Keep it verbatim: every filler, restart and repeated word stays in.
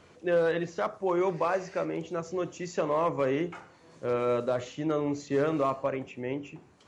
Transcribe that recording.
ele se apoiou basicamente nessa notícia nova aí, uh, da China anunciando, aparentemente,